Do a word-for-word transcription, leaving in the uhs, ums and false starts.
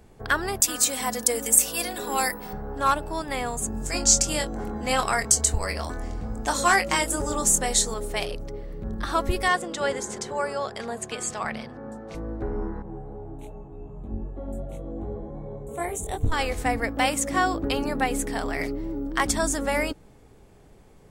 I'm going to teach you how to do this hidden heart, nautical nails, French tip, nail art tutorial. The heart adds a little special effect. I hope you guys enjoy this tutorial, and let's get started. First, apply your favorite base coat and your base color. I chose a very